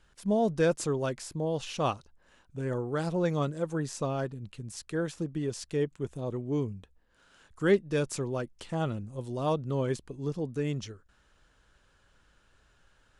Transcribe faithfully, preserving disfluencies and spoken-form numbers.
Small debts are like small shot. They are rattling on every side and can scarcely be escaped without a wound. Great debts are like cannon, of loud noise but little danger.